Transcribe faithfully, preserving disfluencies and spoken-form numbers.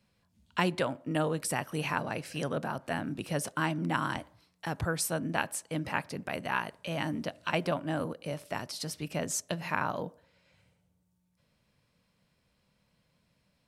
I don't know exactly how I feel about them because I'm not a person that's impacted by that. And I don't know if that's just because of how